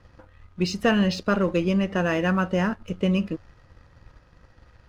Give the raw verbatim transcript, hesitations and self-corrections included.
Bizitzaren esparru gehienetara eramatea etenik